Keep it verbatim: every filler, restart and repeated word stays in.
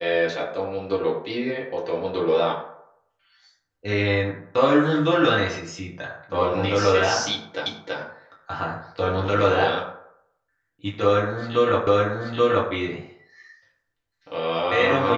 Eh, o sea, todo el mundo lo pide o todo el mundo lo da. Eh, todo el mundo lo necesita, todo el Lo mundo lo da, necesita. ajá, todo el Todo el mundo mundo lo lo da da. y todo el mundo Sí. lo, todo el mundo lo pide. Pero Ah,